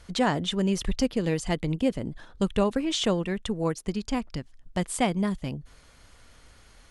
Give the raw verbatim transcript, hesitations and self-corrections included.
The judge, when these particulars had been given, looked over his shoulder towards the detective, but said nothing.